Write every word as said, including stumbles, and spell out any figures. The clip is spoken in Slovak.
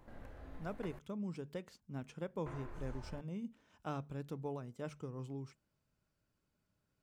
Napriek tomu, že text na črepoch je prerušený a preto bol aj ťažko rozlúštiť.